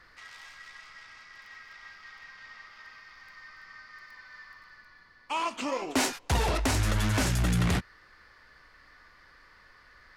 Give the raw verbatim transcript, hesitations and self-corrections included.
Our crew.